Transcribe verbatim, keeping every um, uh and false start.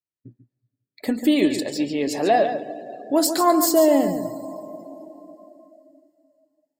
confused as he hears hello, Wisconsin!